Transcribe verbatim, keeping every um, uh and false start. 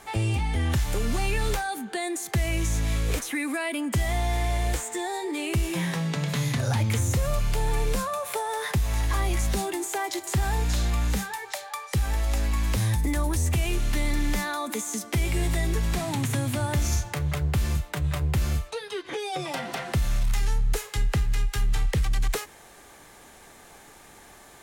The way your love bends space, it's rewriting destiny. Like a supernova, I explode inside your touch. No escaping now, this is bigger than the both of us.